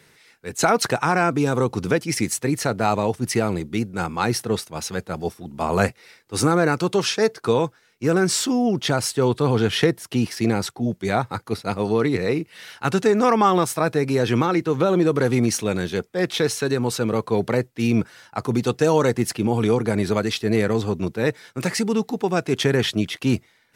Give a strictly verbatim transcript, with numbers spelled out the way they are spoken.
Veď Saudská Arábia v roku dvetisíctridsať dáva oficiálny bid na majstrovstvá sveta vo futbale. To znamená, toto všetko je len súčasťou toho, že všetkých si nás kúpia, ako sa hovorí, hej. A toto je normálna stratégia, že mali to veľmi dobre vymyslené, že päť, šesť, sedem, osem rokov predtým, ako by to teoreticky mohli organizovať, ešte nie je rozhodnuté, no tak si budú kupovať tie čerešničky.